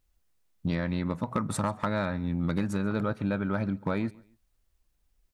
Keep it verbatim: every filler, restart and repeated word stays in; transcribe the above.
يعني بفكر بصراحة في حاجة، يعني المجال زي ده دلوقتي اللاب الواحد الكويس